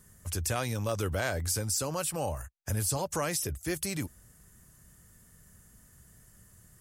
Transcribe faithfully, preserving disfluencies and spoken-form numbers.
Italian leather bags, and so much more. And it's all priced at fifty to